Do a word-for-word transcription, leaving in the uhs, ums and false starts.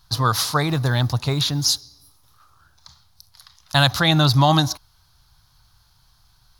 we're afraid of their implications. And I pray in those moments,